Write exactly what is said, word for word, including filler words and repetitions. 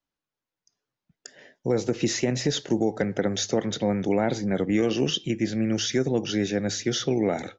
Les deficiències provoquen trastorns glandulars i nerviosos i disminució de l'oxigenació cel·lular.